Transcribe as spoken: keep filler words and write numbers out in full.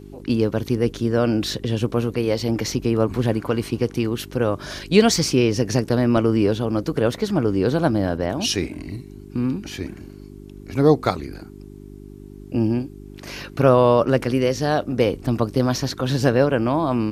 I a partir d'aquí, doncs, jo suposo que hi ha gent que sí que hi vol posar-hi qualificatius, però jo no sé si és exactament melodiosa o no. Tu creus que és melodiosa la meva veu? Sí, mm? sí. És una veu càlida. Mm-hmm. Però la calidesa, bé, tampoc té masses coses a veure, no?, amb,